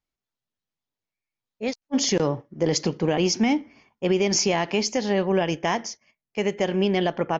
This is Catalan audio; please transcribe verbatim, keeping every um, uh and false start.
És funció de l'estructuralisme evidenciar aquestes regularitats que determinen la probabilitat.